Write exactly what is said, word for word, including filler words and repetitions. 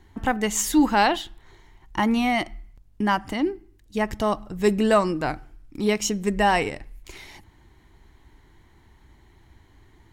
naprawdę słuchasz, a nie na tym, jak to wygląda i jak się wydaje.